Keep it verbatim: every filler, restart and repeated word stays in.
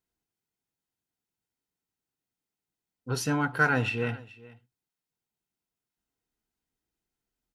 Você é um acarajé.